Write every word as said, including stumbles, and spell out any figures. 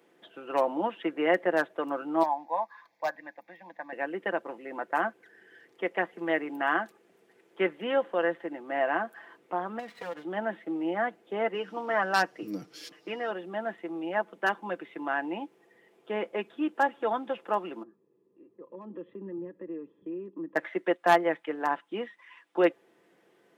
στους δρόμους, ιδιαίτερα στον ορεινό όγκο που αντιμετωπίζουμε τα μεγαλύτερα προβλήματα, και καθημερινά και δύο φορές την ημέρα πάμε σε ορισμένα σημεία και ρίχνουμε αλάτι. Ναι. Είναι ορισμένα σημεία που τα έχουμε επισημάνει και εκεί υπάρχει όντως πρόβλημα. Όντως είναι μια περιοχή μεταξύ Πετάλιας και Λάφκης που